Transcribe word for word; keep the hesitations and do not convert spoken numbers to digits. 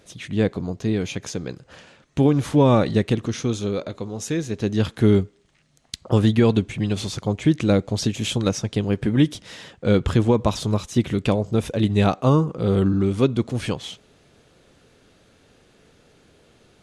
particulier à commenter chaque semaine. Pour une fois, il y a quelque chose à commencer, c'est-à-dire que en vigueur depuis mille neuf cent cinquante-huit, la Constitution de la cinquième République euh, prévoit par son article quarante-neuf alinéa un euh, le vote de confiance.